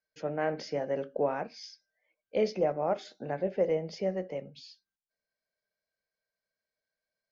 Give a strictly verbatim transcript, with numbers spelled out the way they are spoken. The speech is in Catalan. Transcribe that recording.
ressonància del quars és llavors la referència de temps.